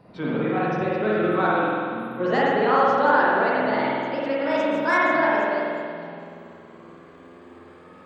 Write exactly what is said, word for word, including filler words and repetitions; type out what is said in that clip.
To the United States Treasury Department presents the All-Star Foreign Band, featuring the nation's finest orchestras.